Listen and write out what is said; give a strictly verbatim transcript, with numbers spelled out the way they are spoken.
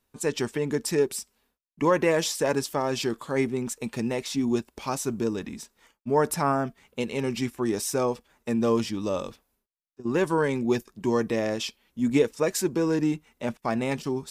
at your fingertips, DoorDash satisfies your cravings and connects you with possibilities, more time and energy for yourself and those you love. Delivering with DoorDash, you get flexibility and financial